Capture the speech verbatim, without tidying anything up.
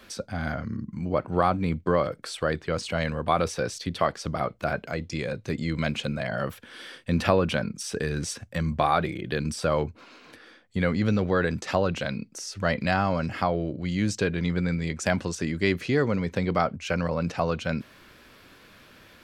um, what Rodney Brooks, right, the Australian roboticist, he talks about that idea that you mentioned there of intelligence is embodied. And so, you know, even the word intelligence right now and how we used it, and even in the examples that you gave here, when we think about general intelligence,